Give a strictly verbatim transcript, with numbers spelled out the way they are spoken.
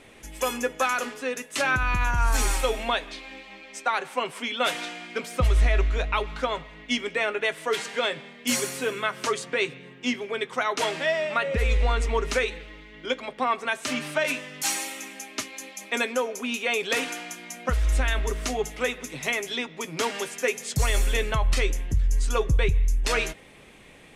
From the bottom to the top. Seen so much. Started from free lunch. Them summers had a good outcome. Even down to that first gun. Even to my first bay. Even when the crowd won't. Hey. My day ones motivate. Look at my palms and I see fate. And I know we ain't late. Perfect time with a full plate. We can handle it with no mistake. Scrambling all cake. Slow bake. Great.